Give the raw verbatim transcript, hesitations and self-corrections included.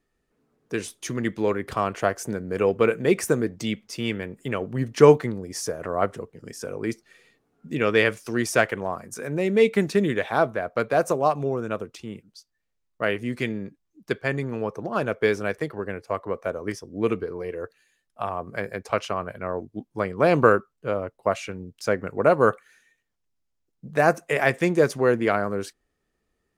there's too many bloated contracts in the middle, but it makes them a deep team. And, you know, we've jokingly said, or I've jokingly said at least, you know, they have three second lines and they may continue to have that, but that's a lot more than other teams, right? If you can, depending on what the lineup is, and I think we're going to talk about that at least a little bit later um, and, and touch on it in our Lane Lambert uh, question segment, whatever. That's, I think that's where the Islanders